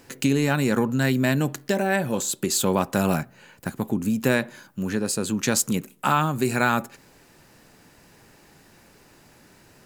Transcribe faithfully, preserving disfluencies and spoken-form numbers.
Kilian je rodné jméno kterého spisovatele? Tak pokud víte, můžete se zúčastnit a vyhrát